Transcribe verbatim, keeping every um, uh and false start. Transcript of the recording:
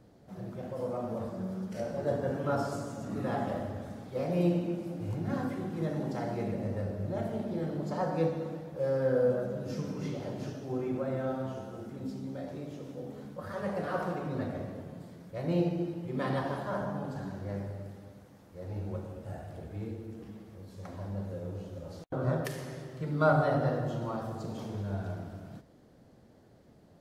اللي يقروا الأمر الأدب النص إلى آخره. يعني هنا في كاين المتعة ديال الأدب، لا في كاين المتعة ديال نشوفوا شي حد، نشوفوا رواية، نشوفوا فيلم سينمائي، نشوفوا واخا أنا كنعرفوا ديك المكان. يعني بمعنى آخر المتعة ديال يعني هو الإبداع الكبير محمد وجد راسو. كما هذه المجموعة اللي تمشي